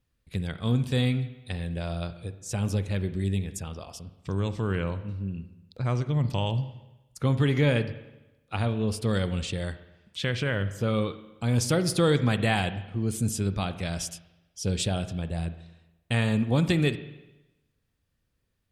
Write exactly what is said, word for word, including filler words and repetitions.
in their own thing, and uh, it sounds like heavy breathing. It sounds awesome. For real, for real. Mm-hmm. How's it going, Paul? It's going pretty good. I have a little story I want to share. Share, share. So I'm going to start the story with my dad, who listens to the podcast. So shout out to my dad. And one thing that